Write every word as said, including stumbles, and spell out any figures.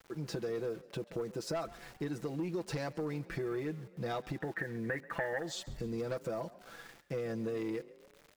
today to, to point this out. It is the legal tampering period. Now people can make calls in the N F L, and they